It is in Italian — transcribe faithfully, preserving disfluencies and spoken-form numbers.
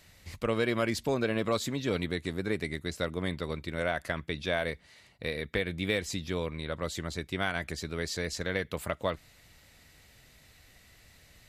proveremo a rispondere nei prossimi giorni, perché vedrete che questo argomento continuerà a campeggiare eh, per diversi giorni la prossima settimana, anche se dovesse essere eletto fra qualche